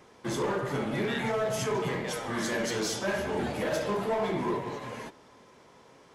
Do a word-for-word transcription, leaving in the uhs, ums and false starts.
Resort Community Art Showcase presents a special guest performing group.